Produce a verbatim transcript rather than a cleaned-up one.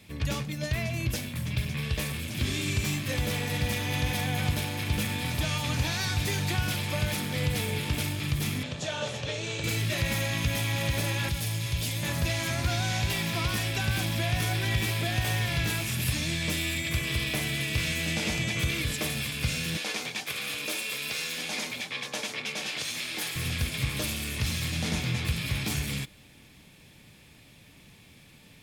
Don't be late. Be there. Don't have to comfort me. Just be there. Get there early, find the very best seat.